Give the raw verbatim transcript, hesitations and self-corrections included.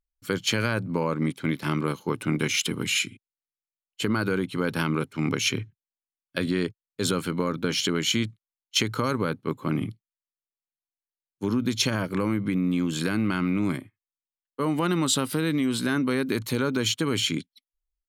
فر چقدر بار میتونید همراه خودتون داشته باشی؟ چه مدارکی باید همراهتون باشه؟ اگه اضافه بار داشته باشید، چه کار باید بکنید؟ ورود چه اقلامی به نیوزلند ممنوعه؟ به عنوان مسافر نیوزلند باید اطلاع داشته باشید.